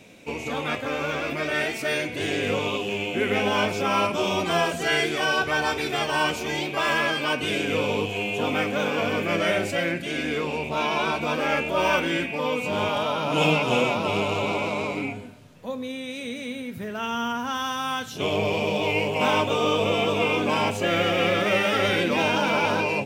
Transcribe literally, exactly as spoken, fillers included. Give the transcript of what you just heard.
Me l'hai sentito, vive lascia buona seia, bella vita lascia un bel addio. Come che me l'hai sentito, vado a letto a riposare. O mi ve lascio, la buona seia.